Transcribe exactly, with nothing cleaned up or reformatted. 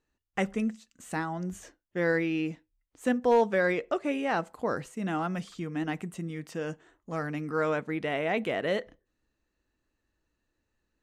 I think sounds very simple, very, okay, yeah, of course. You know, I'm a human. I continue to learn and grow every day. I get it.